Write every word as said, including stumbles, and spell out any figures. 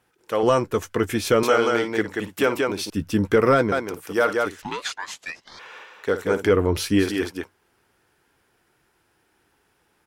талантов, профессиональной компетентности, темпераментов, ярких личностей, как на первом съезде.